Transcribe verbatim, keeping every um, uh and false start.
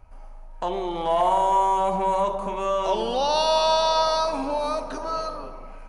अल्लाहु अकबर।